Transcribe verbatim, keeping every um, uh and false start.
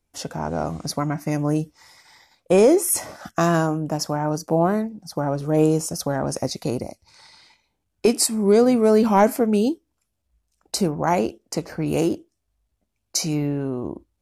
Chicago. That's where my family is. Um, that's where I was born. That's where I was raised. That's where I was educated. It's really, really hard for me to write, to create, to